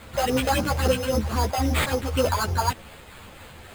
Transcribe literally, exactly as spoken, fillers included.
संकल्प करेंगे उद्घाटन संघ के आकार